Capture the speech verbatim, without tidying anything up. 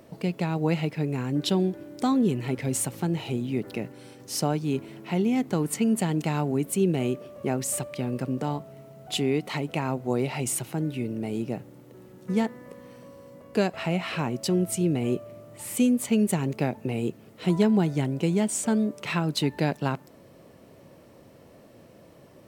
嘅教會喺佢眼中當然係佢十分喜悅嘅，所以喺呢一度稱讚教會之美有十樣咁多。主睇教會係十分完美嘅。一、腳喺鞋中之美，先稱讚腳美，係因為人嘅一生靠住腳立。